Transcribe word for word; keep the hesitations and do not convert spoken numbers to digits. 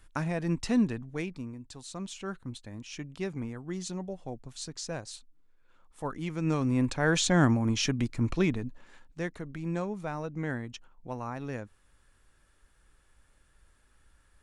I had intended waiting until some circumstance should give me a reasonable hope of success, for even though the entire ceremony should be completed, there could be no valid marriage while I lived.